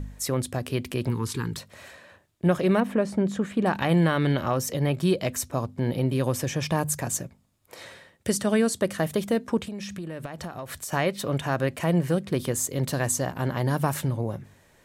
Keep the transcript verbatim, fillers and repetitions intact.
Sanktionspaket gegen Russland. Noch immer flössen zu viele Einnahmen aus Energieexporten in die russische Staatskasse. Pistorius bekräftigte, Putin spiele weiter auf Zeit und habe kein wirkliches Interesse an einer Waffenruhe.